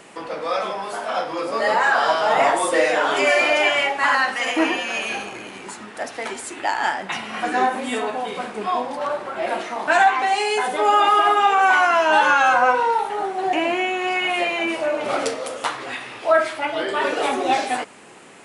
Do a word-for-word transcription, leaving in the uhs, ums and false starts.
Agora vamos mostrar duas outras. Não, é, parabéns! Muitas felicidades. Fazer uma vídeo aqui. Parabéns, vó! Hoje falei com a minha neta.